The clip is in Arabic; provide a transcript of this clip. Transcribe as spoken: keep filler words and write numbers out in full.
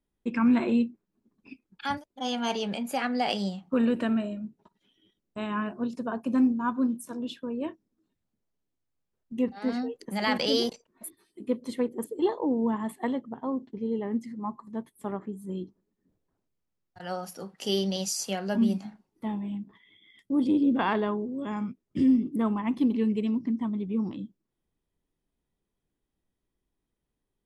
ازيك عاملة ايه؟ الحمد لله يا مريم، انتي عاملة ايه؟ كله تمام. آه قلت بقى كده نلعب ونتسلى شوية. جبت مم. شوية أسئلة نلعب ايه؟ كده. جبت شوية أسئلة وهسألك بقى وتقولي لي لو انت في الموقف ده تتصرفي ازاي. خلاص، اوكي، ماشي، يلا مم. بينا. تمام. قولي لي بقى لو آم، لو معاكي مليون جنيه ممكن تعملي بيهم ايه؟